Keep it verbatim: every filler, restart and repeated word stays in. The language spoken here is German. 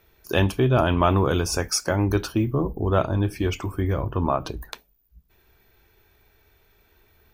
ist entweder ein manuelles Sechsganggetriebe oder eine vierstufige Automatik.